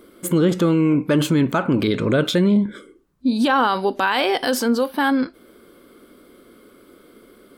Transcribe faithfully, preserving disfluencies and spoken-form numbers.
in Richtung Benjamin Button geht, oder Jenny? Ja, wobei es insofern